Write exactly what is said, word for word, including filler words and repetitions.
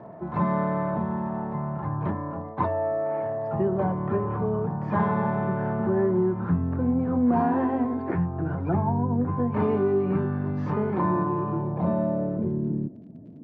Still I pray for a time when you open your mind, and I long to hear you say